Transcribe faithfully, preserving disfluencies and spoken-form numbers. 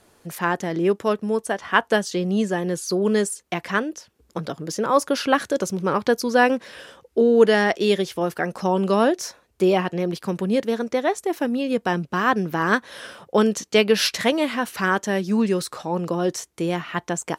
Vater Leopold Mozart hat das Genie seines Sohnes erkannt und auch ein bisschen ausgeschlachtet, das muss man auch dazu sagen. Oder Erich Wolfgang Korngold, der hat nämlich komponiert, während der Rest der Familie beim Baden war. Und der gestrenge Herr Vater Julius Korngold, der hat das